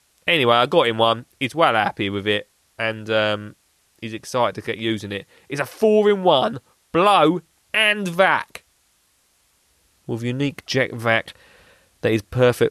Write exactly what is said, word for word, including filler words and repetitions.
Anyway, I got him one. He's well happy with it, and um, he's excited to get using it. It's a four-in-one blow and vac with unique jet vac that is perfect